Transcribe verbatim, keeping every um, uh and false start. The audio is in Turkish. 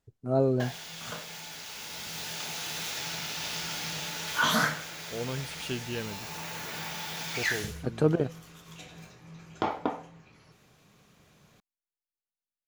Vallahi. Ona hiçbir şey diyemedim. Çok olmuş. E tabii.